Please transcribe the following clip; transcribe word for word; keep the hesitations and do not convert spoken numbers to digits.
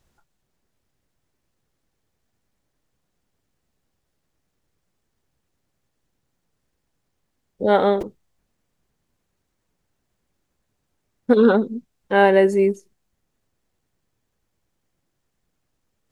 اه اه اه لذيذ.